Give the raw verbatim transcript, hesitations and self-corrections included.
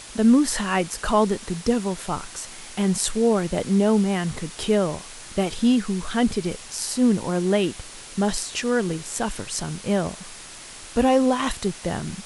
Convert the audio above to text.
The Moosehides called it the devil fox, and swore that no man could kill, that he who hunted it soon or late must surely suffer some ill. But I laughed at them,